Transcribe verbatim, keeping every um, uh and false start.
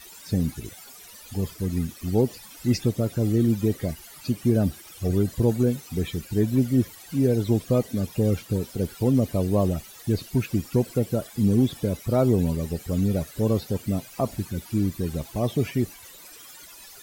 centri. Gospodin Voc isto така вели дека, цитирам, овој проблем беше предвидлив и е резултат на тоа што претходната влада ја спушти топката и не успеа правилно да го планира порастот на апликациите за пасоши